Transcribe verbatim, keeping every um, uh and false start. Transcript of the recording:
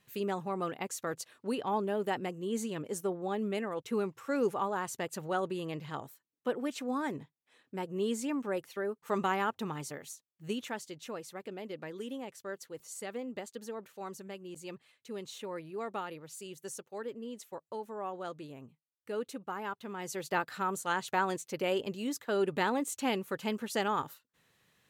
Female hormone experts, we all know that magnesium is the one mineral to improve all aspects of well-being and health. But which one? Magnesium Breakthrough from Bioptimizers, the trusted choice recommended by leading experts with seven best-absorbed forms of magnesium to ensure your body receives the support it needs for overall well-being. Go to bioptimizers dot com slash balance today and use code balance ten for ten percent off.